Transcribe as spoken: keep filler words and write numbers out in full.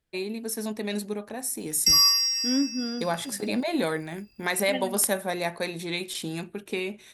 ele e vocês vão ter menos burocracia, assim. Eu Uhum. acho que seria melhor, né? Mas aí é bom você avaliar com ele direitinho, porque